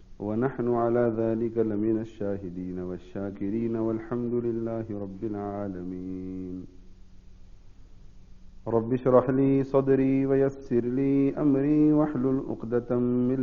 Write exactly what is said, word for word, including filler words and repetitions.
ونحن على ذلك لمن الشاهدين والشاكرين والحمد لله رب العالمين. رب اشرح لي صدري ويسر لي أمري واحلل عقدة من